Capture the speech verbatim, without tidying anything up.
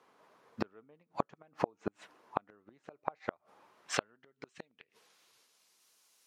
The remaining Ottoman forces under Veysel Pasha surrendered the same day.